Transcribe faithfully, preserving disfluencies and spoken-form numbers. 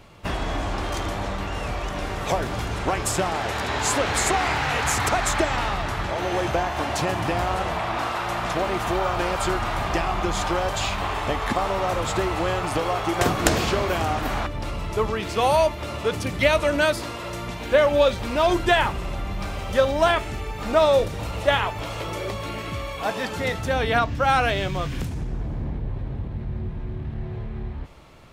Hart, right side, slip, slides, touchdown! All the way back from ten down, twenty-four unanswered, down the stretch, and Colorado State wins the Rocky Mountain Showdown. The resolve, the togetherness, there was no doubt. You left no doubt. I just can't tell you how proud I am of you.